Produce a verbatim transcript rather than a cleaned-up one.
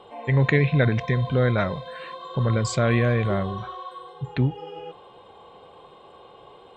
Tengo que vigilar el templo del agua, como la savia del agua. ¿Y tú?